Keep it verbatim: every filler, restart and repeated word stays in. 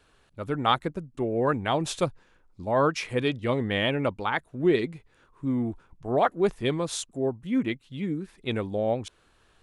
Another knock at the door announced a large-headed young man in a black wig, who brought with him a scorbutic youth in a long